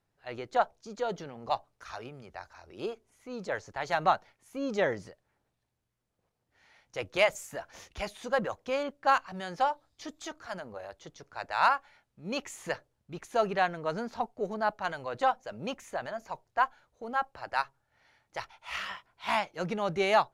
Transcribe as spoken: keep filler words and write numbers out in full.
알겠죠? 찢어주는 거 가위입니다. 가위. scissors. 다시 한번 scissors. 자, guess. 개수가 몇 개일까 하면서 추측하는 거예요. 추측하다. mix. 믹서기라는 것은 섞고 혼합하는 거죠. 그래서 mix 하면 섞다, 혼합하다. 자, 해, 해. 여기는 어디예요?